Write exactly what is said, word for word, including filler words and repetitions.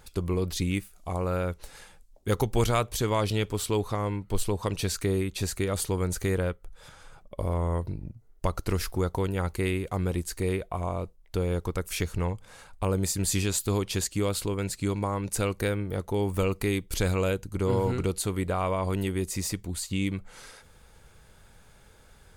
to bylo dřív, ale jako pořád převážně poslouchám, poslouchám český, český a slovenský rap, uh, pak trošku jako nějaký americký a to je jako tak všechno, ale myslím si, že z toho českého a slovenského mám celkem jako velký přehled, kdo, mm-hmm. kdo co vydává, hodně věcí si pustím.